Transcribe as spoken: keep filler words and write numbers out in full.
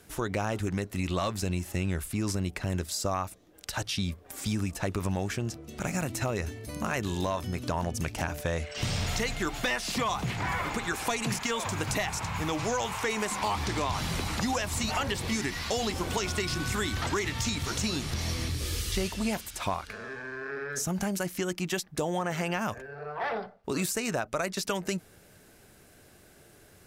For a guy to admit that he loves anything or feels any kind of soft, touchy, feely type of emotions. But I gotta tell you, I love McDonald's McCafe. Take your best shot and put your fighting skills to the test in the world-famous Octagon. U F C Undisputed, only for PlayStation three, rated T for teen. Jake, we have to talk. Sometimes I feel like you just don't want to hang out. Well, you say that, but I just don't think...